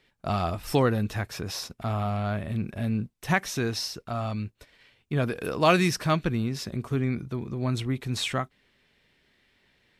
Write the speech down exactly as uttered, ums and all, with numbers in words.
uh, Florida and Texas. Uh, and, and Texas, um, you know, the, a lot of these companies, including the, the ones Reconstruct,